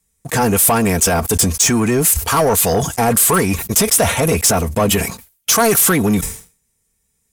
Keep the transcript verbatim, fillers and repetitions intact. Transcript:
kind of finance app that's intuitive, powerful, ad-free, and takes the headaches out of budgeting. Try it free when you